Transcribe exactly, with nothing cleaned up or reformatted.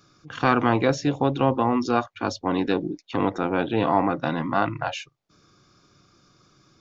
خرمگسی خود را به آن زخم چسبانیده بود که متوجه آمدن من نشد.